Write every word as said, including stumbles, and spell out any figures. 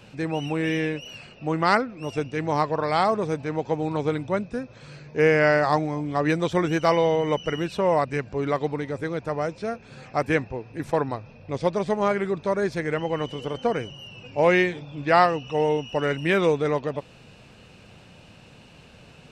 sentimos muy, muy mal, nos sentimos acorralados, nos sentimos como unos delincuentes, eh, aun habiendo solicitado los, los permisos a tiempo y la comunicación estaba hecha a tiempo y forma. Nosotros somos agricultores y seguiremos con nuestros tractores. Hoy ya con, por el miedo de lo que